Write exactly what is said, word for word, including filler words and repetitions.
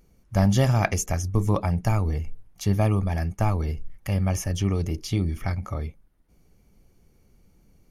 Danĝera estas bovo antaŭe, ĉevalo malantaŭe kaj malsaĝulo de ĉiuj flankoj.